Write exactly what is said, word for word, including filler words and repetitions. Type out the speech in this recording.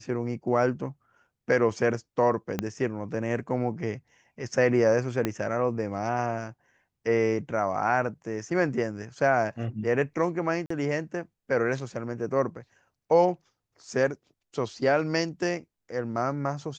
ser un I Q alto, pero ser torpe, es decir, no tener como que esa habilidad de socializar a los demás, eh, trabarte, ¿sí me entiendes? O sea, uh-huh. eres tronco más inteligente, pero eres socialmente torpe. O ser socialmente el más, más social.